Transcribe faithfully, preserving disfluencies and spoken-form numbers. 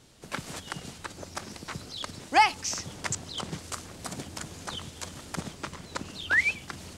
Rex!